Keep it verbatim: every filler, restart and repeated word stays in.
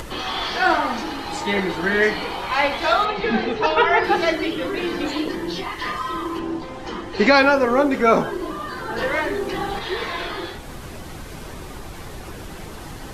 This game is rigged. I told you it's hard because he can beat me. He got another run to go. Another run.